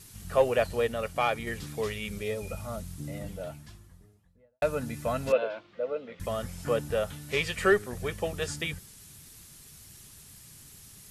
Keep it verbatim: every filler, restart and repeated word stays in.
Cole would have to wait another five years before he'd even be able to hunt, and uh, yeah, that wouldn't be fun, would it? That wouldn't be fun. But uh, he's a trooper. We pulled this Steve